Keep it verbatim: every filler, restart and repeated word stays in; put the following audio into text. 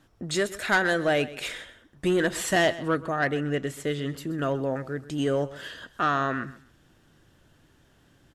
just kind of like being upset regarding the decision to no longer deal. Um,